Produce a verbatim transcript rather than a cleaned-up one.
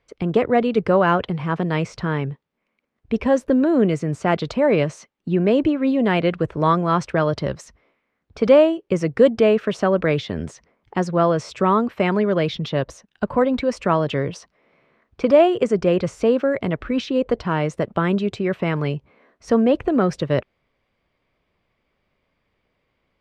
and get ready to go out and have a nice time. Because the moon is in Sagittarius, you may be reunited with long-lost relatives. Today is a good day for celebrations, as well as strong family relationships, according to astrologers. Today is a day to savor and appreciate the ties that bind you to your family, so make the most of it.